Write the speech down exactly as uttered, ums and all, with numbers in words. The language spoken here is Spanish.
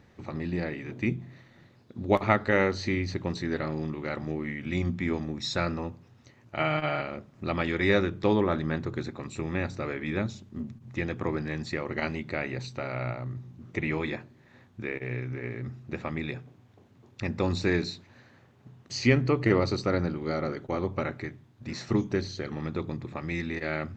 tu familia y de ti. Oaxaca sí se considera un lugar muy limpio, muy sano. Ah, la mayoría de todo el alimento que se consume, hasta bebidas, tiene proveniencia orgánica y hasta criolla de, de- de familia. Entonces, siento que vas a estar en el lugar adecuado para que disfrutes el momento con tu familia,